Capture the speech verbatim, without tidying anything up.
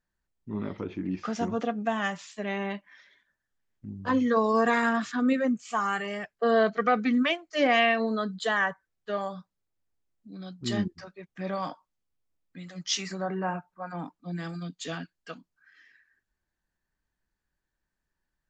Non è Cosa facilissimo. potrebbe essere? Mh. Allora, fammi pensare. Uhm, probabilmente è un oggetto. Un Mh. oggetto che però viene ucciso dall'acqua, no, non è un oggetto.